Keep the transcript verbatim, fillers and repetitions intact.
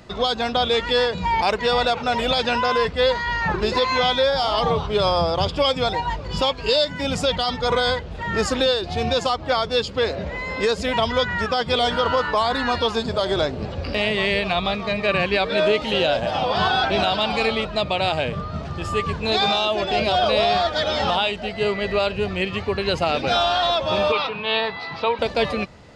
भगवा झंडा लेके आरपीआई वाले अपना नीला झंडा लेके, बीजेपी वाले और राष्ट्रवादी वाले सब एक दिल से काम कर रहे हैं। इसलिए शिंदे साहब के आदेश पे ये सीट हम लोग जिता के लाएंगे और बहुत भारी मतों से जिता के लाएंगे। ये नामांकन का रैली आपने देख लिया है, ये नामांकन रैली इतना बड़ा है, इससे कितने गुना वोटिंग अपने महायुति के उम्मीदवार जो मीर जी कोटेचा साहब है उनको चुनने सौ टक्का चुन